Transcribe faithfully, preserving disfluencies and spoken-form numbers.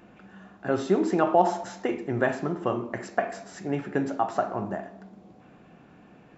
I assume Singapore's state investment firm expects significant upside on that